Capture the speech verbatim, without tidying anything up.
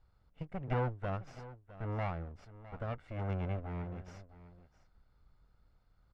He could go thus for miles without feeling any weariness.